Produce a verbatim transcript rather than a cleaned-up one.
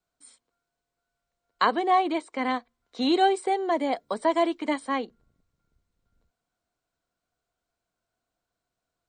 危ないですから黄色い線までお下がりください。